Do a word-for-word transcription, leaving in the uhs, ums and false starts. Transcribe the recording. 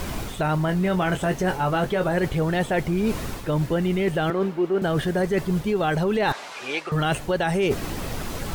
सामान्य माणसाच्या आवाक्याबाहेर ठेवण्यासाठी कंपनीने जाणून बुजून औषधाच्या किमती वाढवल्या हे घृणास्पद आहे.